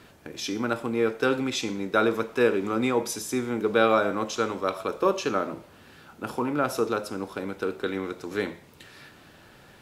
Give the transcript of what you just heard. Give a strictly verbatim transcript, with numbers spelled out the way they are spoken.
שאם אנחנו נהיה יותר גמישים, נדע לוותר, אם לא נהיה אובססיביים לגבי הרעיונות שלנו וההחלטות שלנו, אנחנו יכולים לעשות לעצמנו חיים יותר קלים וטובים.